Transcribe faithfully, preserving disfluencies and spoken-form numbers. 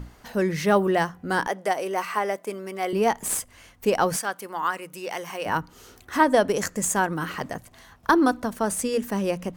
الجولة ما أدى إلى حالة من اليأس في أوساط معارضي الهيئة. هذا باختصار ما حدث، أما التفاصيل فهي كتالي.